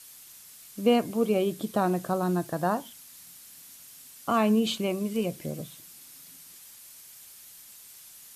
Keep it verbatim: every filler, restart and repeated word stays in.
Ve buraya iki tane kalana kadar aynı işlemimizi yapıyoruz.